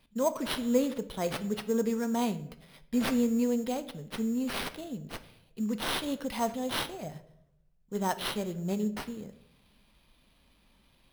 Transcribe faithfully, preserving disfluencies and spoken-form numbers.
Nor could she leave the place in which Willoughby remained, busy in new engagements and new schemes, in which she could have no share, without shedding many tears.